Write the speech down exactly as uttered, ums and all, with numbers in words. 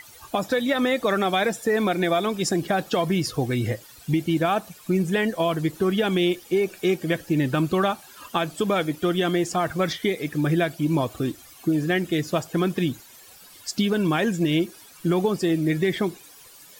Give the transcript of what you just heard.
Australia में corona virus से मरने वालों की संख्या चौबीस हो गई है। बीती रात क्वींसलैंड और विक्टोरिया में एक एक व्यक्ति ने दम तोड़ा। आज सुबह विक्टोरिया में साठ वर्षीय एक महिला की मौत हुई। क्वींसलैंड के स्वास्थ्य मंत्री स्टीवन माइल्स ने लोगों से निर्देशों